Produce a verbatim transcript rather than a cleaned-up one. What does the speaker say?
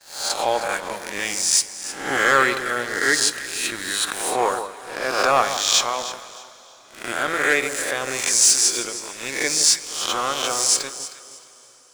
All that woman married her a few years before and died in childhood. The emigrating family consisted of the Lincolns, John Johnston,